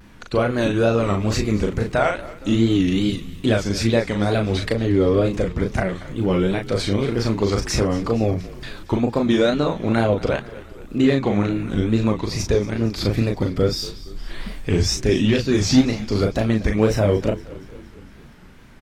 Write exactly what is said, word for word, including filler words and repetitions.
actuar me ha ayudado a la música a interpretar y, y, y la sensibilidad que me da la música me ha ayudado a interpretar. Igual en la actuación creo que son cosas que se van como, como convidando una a otra, viven como en, en el mismo ecosistema, ¿no? Entonces a fin de cuentas este, yo estudié cine, entonces también tengo esa otra